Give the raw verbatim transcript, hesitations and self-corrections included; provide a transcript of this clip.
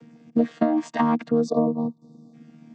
The first act was over.